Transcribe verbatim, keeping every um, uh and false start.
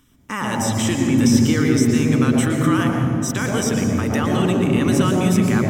Ads shouldn't be the scariest thing about true crime. Start listening by downloading the Amazon Music app